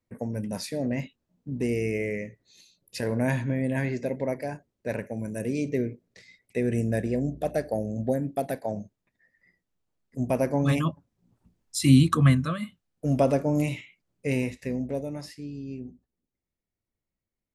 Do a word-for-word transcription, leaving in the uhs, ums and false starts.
recomendaciones de si alguna vez me vienes a visitar por acá, te recomendaría y te, te brindaría un patacón, un buen patacón. Un patacón es, Bueno, sí, coméntame. un patacón es este, un plátano así